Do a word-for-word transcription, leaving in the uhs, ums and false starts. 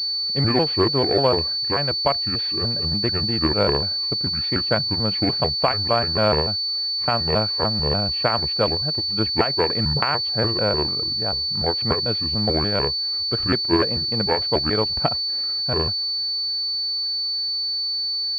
Inmiddels door alle kleine partjes en, en dingen die er uh, gepubliceerd zijn, kunnen we een soort van timeline uh, gaan, uh, gaan uh, samenstellen. He, dat is dus blijkbaar in maart, he, uh, ja, March Madness is een mooi uh, begrip uh, in, in de basketbalwereld. Uh,